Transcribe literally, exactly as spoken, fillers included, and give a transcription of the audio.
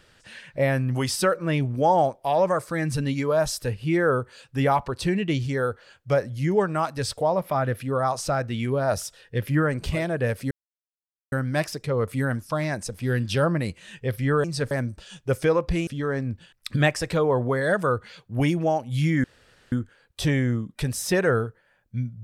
And we certainly want all of our friends in the U S to hear the opportunity here, but you are not disqualified if you're outside the U S. If you're in Canada, if you're in Mexico, if you're in France, if you're in Germany, if you're in the Philippines, if you're in Mexico or wherever, we want you to consider